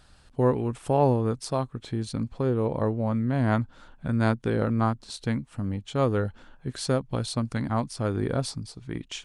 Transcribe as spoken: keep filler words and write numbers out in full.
For it would follow that Socrates and Plato are one man, and that they are not distinct from each other, except by something outside the essence of each.